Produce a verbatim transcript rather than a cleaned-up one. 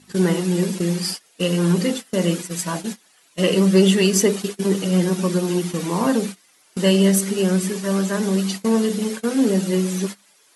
né? Meu Deus, é muita diferença, sabe? É, eu vejo isso aqui é, no condomínio que eu moro, daí as crianças, elas à noite estão ali brincando, e às vezes